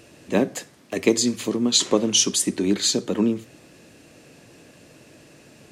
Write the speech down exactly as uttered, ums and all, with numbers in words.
Aquests informes poden substituir-se per un informe